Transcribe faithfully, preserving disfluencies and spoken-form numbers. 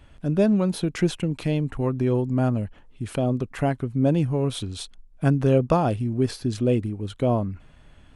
And then when Sir Tristram came toward the old manor, he found the track of many horses, and thereby he wist his lady was gone.